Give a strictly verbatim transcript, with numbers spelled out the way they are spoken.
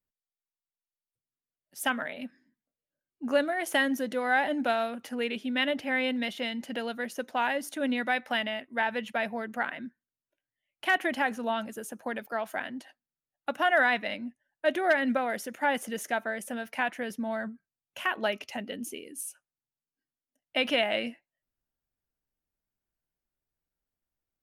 Summary. Glimmer sends Adora and Bo to lead a humanitarian mission to deliver supplies to a nearby planet ravaged by Horde Prime. Catra tags along as a supportive girlfriend. Upon arriving, Adora and Bo are surprised to discover some of Catra's more cat-like tendencies. A K A